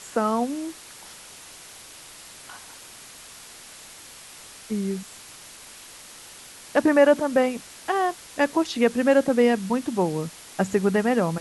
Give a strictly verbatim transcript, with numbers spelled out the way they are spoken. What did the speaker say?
São isso. A primeira também é, é curtinha. A primeira também é muito boa. A segunda é melhor,